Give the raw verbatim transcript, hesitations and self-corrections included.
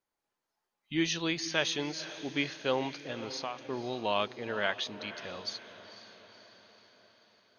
Usually, sessions will be filmed and the software will log interaction details.